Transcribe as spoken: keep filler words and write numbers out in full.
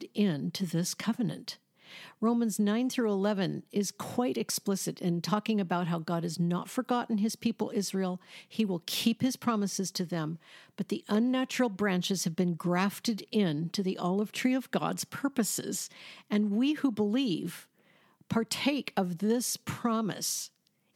into this covenant. Romans nine through eleven is quite explicit in talking about how God has not forgotten his people Israel. He will keep his promises to them, but the unnatural branches have been grafted into the olive tree of God's purposes, and we who believe partake of this promise